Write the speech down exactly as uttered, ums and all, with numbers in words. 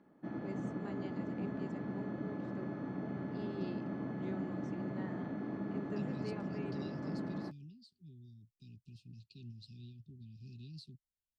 pues mañana se empieza el concurso y yo no sé nada. Entonces ¿Pero le es iba a para pedir un inteligencias favor. personas o para personas que no sabían jugar ajedrez?